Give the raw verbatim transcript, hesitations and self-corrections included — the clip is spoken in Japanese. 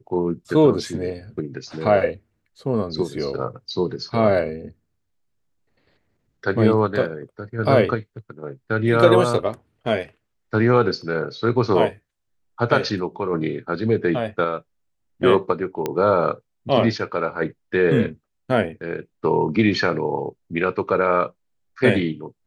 こういってそうで楽しすね。むんですね。はい。そうなんでそうすよ。ですか。そうですか。はい。イタまあ、リアはね、行った。イタリア何はい。回行ったかな。イタリア行かれましたは、イか？はい。タリアはですね、それこそはい。二十はい。歳の頃に初めて行はい。ったヨーロッええ。パ旅行がギリはい。シャから入って、うん。はい。えーっと、ギリシャの港からフェはい。リー乗っ